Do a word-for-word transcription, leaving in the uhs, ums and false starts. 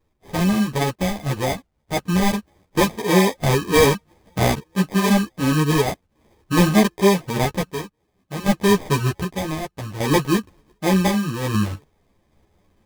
common data as a partner F A I A ᱟᱨ ᱤᱛᱷᱤᱭᱟᱱ ᱮᱢ ᱨᱮᱭᱟᱜ ᱱᱮᱦᱚᱨ ᱠᱚ ᱦᱚᱨᱟ ᱠᱟᱛᱮ ᱚᱱᱟᱛᱮ ᱥᱚᱦᱤ ᱴᱷᱤᱠᱟᱹᱱᱟ ᱯᱟᱸᱡᱟᱭ ᱞᱟᱹᱜᱤᱫ ᱚᱱᱞᱟᱭᱤᱱ ᱧᱮᱞ ᱢᱮ।